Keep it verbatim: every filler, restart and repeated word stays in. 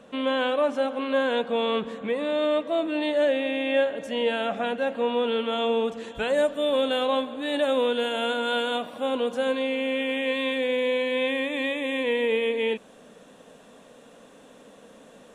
ما رزقناكم من قبل أن يأتي أحدكم الموت فيقول رب لولا أخرتني